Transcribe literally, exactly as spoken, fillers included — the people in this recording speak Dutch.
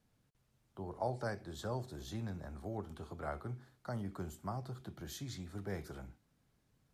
Door altijd dezelfde zinnen en woorden te gebruiken, kan je kunstmatig de precisie verbeteren.